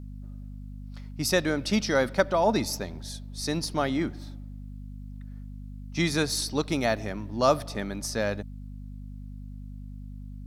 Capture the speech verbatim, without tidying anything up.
He said to him, "Teacher, I have kept all these things since my youth." Jesus, looking at him, loved him and said,